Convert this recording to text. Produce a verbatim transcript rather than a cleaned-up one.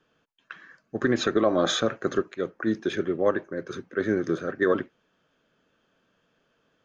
Obinitsa külamajas särke trükkivad Priit ja Silvi Vaarik näitasid presidendile särgi valikuid.